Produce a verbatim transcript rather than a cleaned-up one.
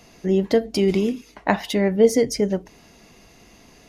relieved of duty after a visit to the